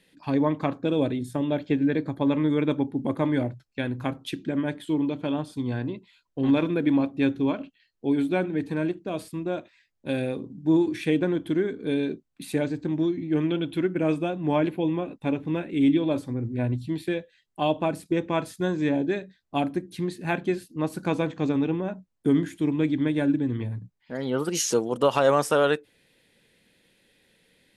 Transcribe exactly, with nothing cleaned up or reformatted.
hayvan kartları var. İnsanlar kedilere kafalarına göre de bak- bakamıyor artık. Yani kart çiplemek zorunda falansın yani. Onların da bir maddiyatı var. O yüzden veterinerlik de aslında e, bu şeyden ötürü e, siyasetin bu yönden ötürü biraz da muhalif olma tarafına eğiliyorlar sanırım. Yani kimse A partisi B partisinden ziyade artık kimisi, herkes nasıl kazanç kazanırıma dönmüş durumda gibime geldi benim yani. Yani yazık işte burada hayvanseverlik